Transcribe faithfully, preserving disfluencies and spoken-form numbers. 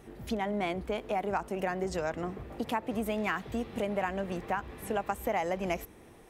Finalmente è arrivato il grande giorno. I capi disegnati prenderanno vita sulla passerella di Next.